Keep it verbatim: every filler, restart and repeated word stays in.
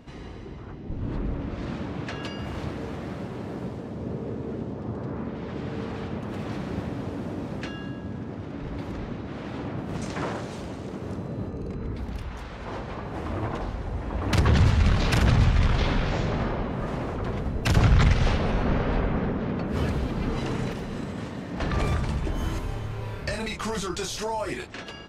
Cruiser destroyed.